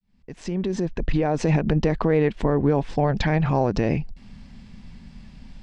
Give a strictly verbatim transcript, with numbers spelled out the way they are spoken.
It seemed as if the piazza had been decorated for a real Florentine holiday.